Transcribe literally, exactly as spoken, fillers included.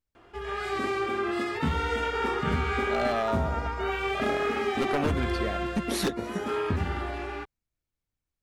لوكا مودريتش يعني